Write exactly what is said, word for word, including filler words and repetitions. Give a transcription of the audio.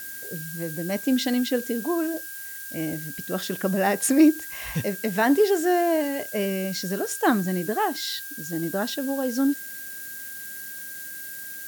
ובאמת עם שנים של תרגול, ופיתוח של קבלה עצמית, הבנתי שזה, שזה לא סתם, זה נדרש, זה נדרש עבור האיזון.